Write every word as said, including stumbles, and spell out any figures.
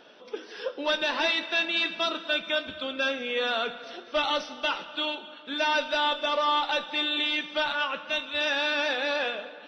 ونهيتني فارتكبت نهيك فأصبحت لا ذا براءة لي فأعتذر.